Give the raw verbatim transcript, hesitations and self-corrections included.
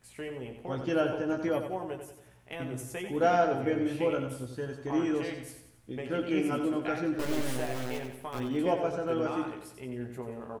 extremely important. Cualquier alternativa en curar o ver mejor a nuestros seres queridos. Y creo que en alguna ocasión también eh, llegó a pasar algo así.